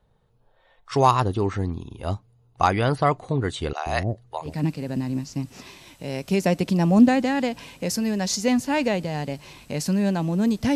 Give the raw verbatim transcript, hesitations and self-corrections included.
抓的就是你呀、啊！把袁三控制起来，往行かなければなりません。経済的な問題であれ、そのような自然災害であれ、そのようなものに対